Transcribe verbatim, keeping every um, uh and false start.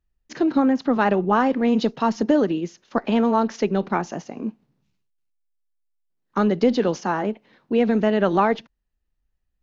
These components provide a wide range of possibilities for analog signal processing. On the digital side, we have embedded a large